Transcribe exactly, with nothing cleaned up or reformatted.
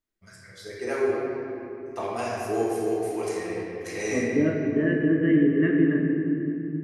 ماسكة نفسها كده وطعمها فوق، فوق، فوق الخيال، طب خيال. ده ده ده زي اللبنة